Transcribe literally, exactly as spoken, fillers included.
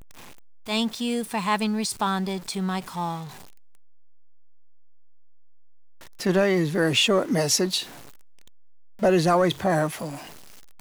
Thank you for having responded to my call. Today is a very short message, but it's always powerful.